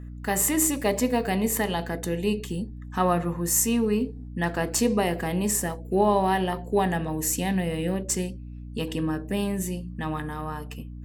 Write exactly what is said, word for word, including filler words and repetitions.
Kasisi katika kanisa la Katoliki hawaruhusiwi na katiba ya kanisa kuoa wala kuwa na mahusiano yoyote ya kimapenzi na wanawake.